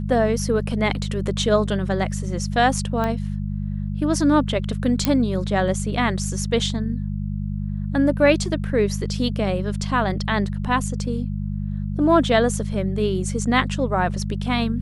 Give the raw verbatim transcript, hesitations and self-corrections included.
those who were connected with the children of Alexis's first wife, he was an object of continual jealousy and suspicion. And the greater the proofs that he gave of talent and capacity, the more jealous of him these his natural rivals became.